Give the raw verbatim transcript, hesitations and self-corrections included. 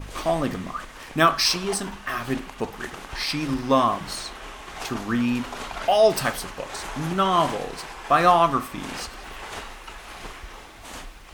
colleague of mine. Now, she is an avid book reader. She loves to read all types of books, novels, biographies,